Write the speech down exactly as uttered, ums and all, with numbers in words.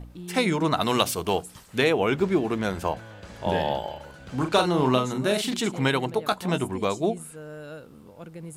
퇴율은 안 올랐어도 내 월급이 오르면서 어, 네. 물가는 올랐는데 실질 구매력은 똑같음에도 불구하고